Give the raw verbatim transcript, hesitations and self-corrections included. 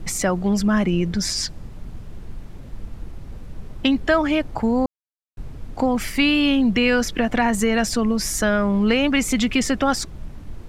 se alguns maridos. Então recue, confie em Deus para trazer a solução. Lembre-se de que situações